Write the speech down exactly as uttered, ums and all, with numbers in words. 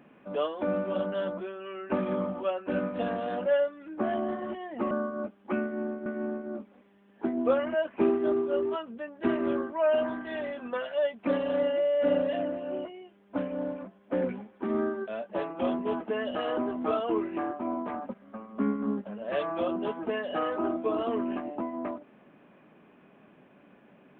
Don't wanna believe what I'm telling me, but I think that someone's been doing wrong in my day. I ain't gonna stand for it, and I ain't gonna stand for it.